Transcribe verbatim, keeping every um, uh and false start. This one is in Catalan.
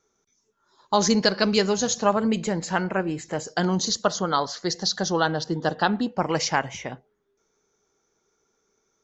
Els intercanviadors es troben mitjançant revistes, anuncis personals, festes casolanes d'intercanvi per la xarxa.